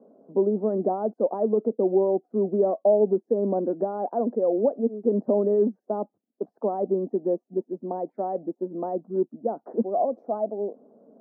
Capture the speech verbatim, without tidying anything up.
believer in God, so I look at the world through we are all the same under God. I don't care what your skin tone is. Stop subscribing to this. This is my tribe. This is my group. Yuck. We're all tribal